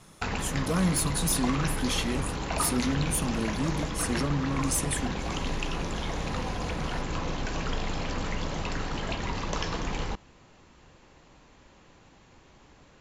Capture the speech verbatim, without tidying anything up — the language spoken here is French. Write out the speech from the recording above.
Soudain il sentit ses genoux fléchir, ses genoux semblaient vides, ses jambes mollissaient sous lui.